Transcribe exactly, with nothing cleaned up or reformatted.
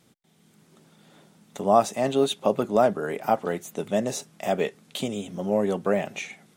The Los Angeles Public Library operates the Venice Abbott Kinney Memorial Branch.